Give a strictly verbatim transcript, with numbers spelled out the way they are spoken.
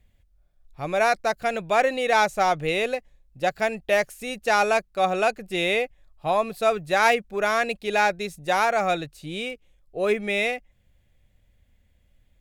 हमरा तखन बड़ निराशा भेल जखन टैक्सी चालक कहलक जे हमसभ जाहि पुरान किला दिस जा रहल छी ओहिमे